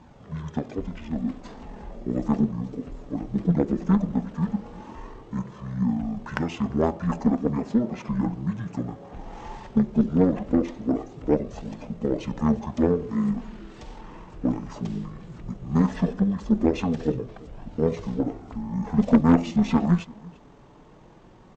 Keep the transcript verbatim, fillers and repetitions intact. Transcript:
il était en train de dire on va faire au mieux, quoi. Voilà, beaucoup d'emportés comme d'habitude. Et puis, euh, puis là c'est moins pire que la première fois parce qu'il y a le midi quand même. Donc pour moi je pense que voilà, faut pas, faut, faut pas, c'est préoccupant et voilà, il faut, mais surtout il faut penser autrement. Je pense que voilà, le, le commerce, le service,